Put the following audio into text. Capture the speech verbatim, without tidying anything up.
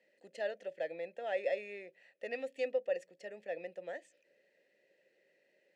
escuchar otro fragmento? ¿Hay, hay, ¿Tenemos tiempo para escuchar un fragmento más?